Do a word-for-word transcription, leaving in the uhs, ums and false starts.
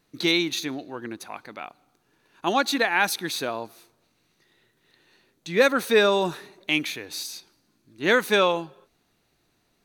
engaged in what we're going to talk about. I want you to ask yourself, do you ever feel anxious? Do you ever feel